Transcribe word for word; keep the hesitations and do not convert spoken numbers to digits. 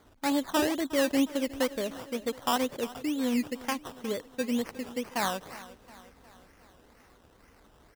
I have hired a building for the purpose, with a cottage or two rooms attached to it for the mistress's house.